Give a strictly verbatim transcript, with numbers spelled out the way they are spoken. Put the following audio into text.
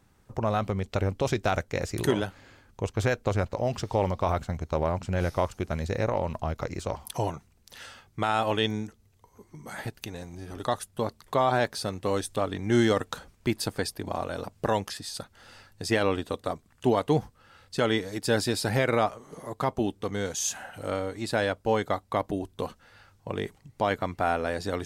Punalämpömittari on tosi tärkeä silloin. Kyllä. Koska se, että tosiaan, että onko se kolme kahdeksankymmentä vai onko se neljä kaksikymmentä, niin se ero on aika iso. On. Mä olin, hetkinen, se oli kaksituhattakahdeksantoista, oli New York pizzafestivaaleilla Bronxissa. Ja siellä oli tota, tuotu, siellä oli itse asiassa herra Caputo myös, isä ja poika Caputo oli paikan päällä ja siellä oli